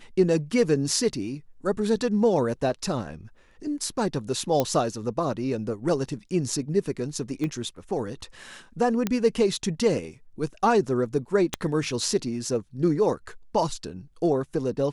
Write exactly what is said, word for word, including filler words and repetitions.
in a given city represented more at that time, in spite of the small size of the body and the relative insignificance of the interest before it, than would be the case today with either of the great commercial cities of New York, Boston, or Philadelphia.